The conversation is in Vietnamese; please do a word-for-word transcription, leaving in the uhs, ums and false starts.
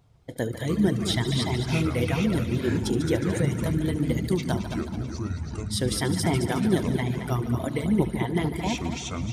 Tự thấy mình sẵn sàng hơn để đón nhận những chỉ dẫn về tâm linh để tu tập. Sự sẵn sàng đón nhận này còn mở đến một khả năng khác.